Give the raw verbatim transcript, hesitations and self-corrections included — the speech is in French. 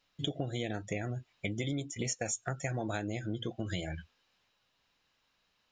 Mitochondriale interne, elle délimite l'espace intermembranaire mitochondrial.